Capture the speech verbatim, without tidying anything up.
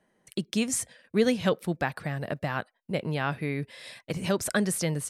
It gives really helpful background about Netanyahu. It helps understand the